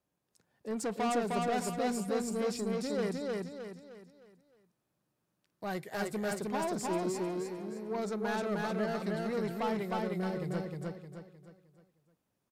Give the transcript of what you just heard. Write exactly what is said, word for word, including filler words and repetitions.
Insofar as the best thing this nation did, like as like, domestic as policy, policy, was a matter of Americans really fighting other Americans.